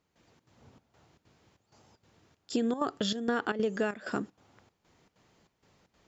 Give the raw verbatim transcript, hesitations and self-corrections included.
кино жена олигарха